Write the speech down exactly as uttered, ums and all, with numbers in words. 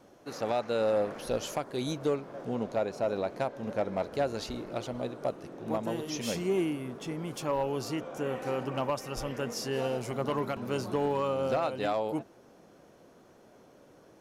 Să vadă, să-și facă idol, unul care sare la cap, unul care marchează și așa mai departe, cum Poate am avut și noi. Și ei, cei mici, au auzit că dumneavoastră sunteți jucătorul care vezi două da, de au,